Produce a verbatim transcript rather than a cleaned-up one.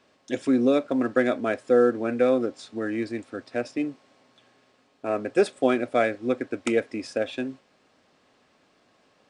if we look, I'm going to bring up my third window that's we're using for testing. Um, at this point, if I look at the B F D session,